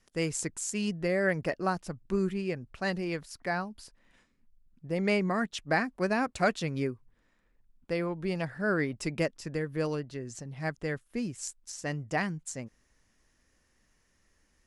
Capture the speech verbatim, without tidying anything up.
they succeed there and get lots of booty and plenty of scalps, they may march back without touching you. They will be in a hurry to get to their villages and have their feasts and dancing.